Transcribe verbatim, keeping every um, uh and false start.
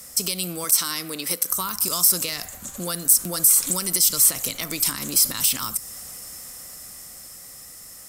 to getting more time when you hit the clock, you also get one, one, one additional second every time you smash an object.